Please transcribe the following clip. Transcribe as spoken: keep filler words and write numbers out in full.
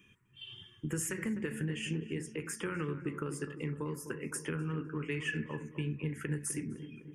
The second definition is external because it involves the external relation of being infinitesimal.